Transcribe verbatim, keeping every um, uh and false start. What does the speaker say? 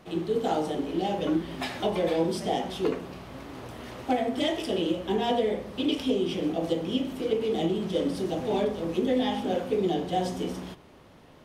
in two thousand eleven of the Rome Statute. Parenthetically, another indication of the deep Philippine allegiance to the Court of International Criminal Justice